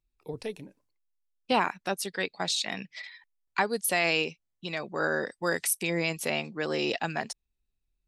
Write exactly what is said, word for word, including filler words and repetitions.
or taken it? Yeah, that's a great question. I would say, you know, we're we're experiencing really a mental